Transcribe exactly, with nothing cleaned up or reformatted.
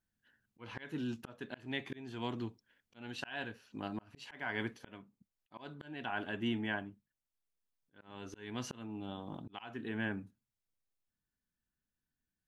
والحاجات اللي بتاعت الاغنياء كرينج برضو. فانا مش عارف، ما, ما فيش حاجه عجبتني، فانا اوقات بنقل على القديم يعني. آه زي مثلا آه لعادل امام.